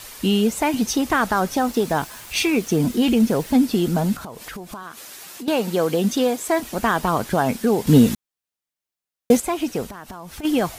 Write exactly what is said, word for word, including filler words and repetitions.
于三十七大道交界的市井一零九分局门口出发，沿友联街三福大道转入闽三十九大道飞越